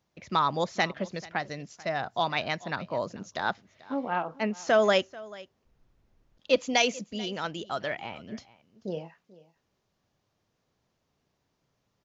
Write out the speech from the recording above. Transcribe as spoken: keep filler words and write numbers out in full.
mom will send Christmas presents to all my aunts and uncles and stuff. Oh, wow. And so, like, it's nice being on the other end. Yeah. Yeah.